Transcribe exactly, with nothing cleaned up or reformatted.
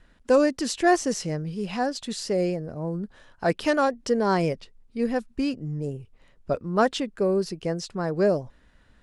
Though it distresses him, he has to say and own, "I cannot deny it. You have beaten me, but much it goes against my will."